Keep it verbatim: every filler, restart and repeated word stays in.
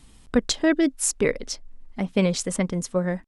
Perturbed spirit. I finished the sentence for her.